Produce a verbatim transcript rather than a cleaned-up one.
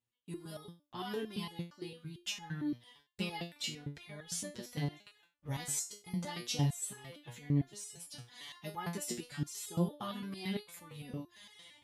you will automatically return back to your parasympathetic rest and digest side of your nervous system. I want this to become so automatic for you